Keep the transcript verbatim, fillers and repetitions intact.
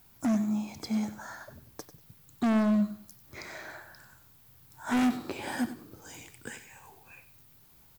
when you do that. Mm. I'm completely awake.